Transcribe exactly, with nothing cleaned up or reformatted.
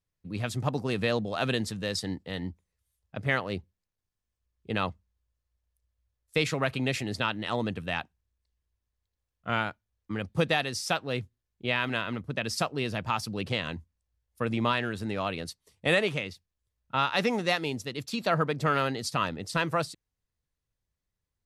We have some publicly available evidence of this, and, and apparently, you know, facial recognition is not an element of that. Uh, I'm going to put that as subtly. Yeah, I'm going I'm to put that as subtly as I possibly can for the minors in the audience. In any case, uh, I think that that means that if teeth are her big turn on, it's time. It's time for us to